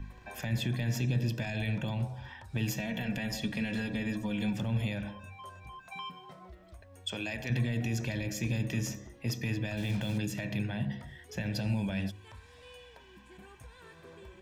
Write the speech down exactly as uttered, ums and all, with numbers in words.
Friends, you can see that this bell ringtone will set, and friends, you can adjust guys this volume from here. So like that guys, this Galaxy guys, this space bell ringtone will set in my Samsung mobile.